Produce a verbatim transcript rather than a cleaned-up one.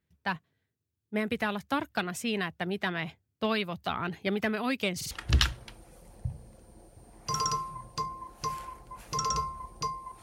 että meidän pitää olla tarkkana siinä, että mitä me toivotaan ja mitä me oikein...